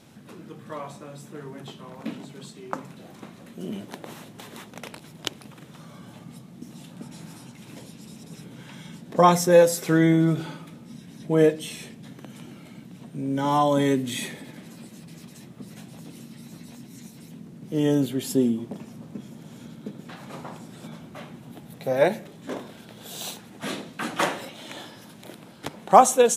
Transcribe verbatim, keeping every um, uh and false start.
The process through which knowledge is received. Hmm. Process through which knowledge is received. Okay. Process